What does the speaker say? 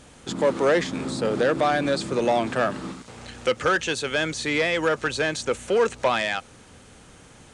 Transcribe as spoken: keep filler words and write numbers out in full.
Corporations, so they're buying this for the long term. The purchase of M C A represents the fourth buyout